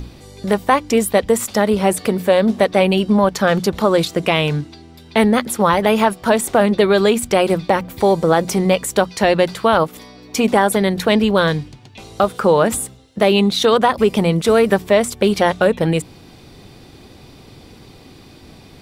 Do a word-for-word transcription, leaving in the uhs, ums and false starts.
The fact is that the study has confirmed that they need more time to polish the game. And that's why they have postponed the release date of Back four Blood to next October twelfth, two thousand twenty-one. Of course, they ensure that we can enjoy the first beta open this